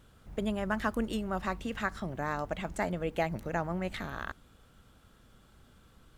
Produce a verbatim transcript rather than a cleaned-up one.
เป็นยังไงบ้างคะคุณอิงมาพักที่พักของเราประทับใจในบริการของพวกเราบ้างไหมคะ